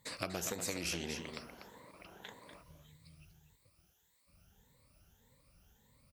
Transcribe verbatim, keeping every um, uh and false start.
abbastanza vicini.